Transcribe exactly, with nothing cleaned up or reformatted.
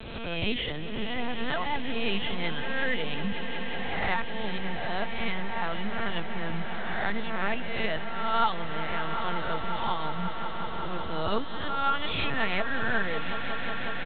Aviation, no aviation, hurting, tackling up and out in front of him, on his right fist, all of them on his open palm, the closest on a shit I ever heard.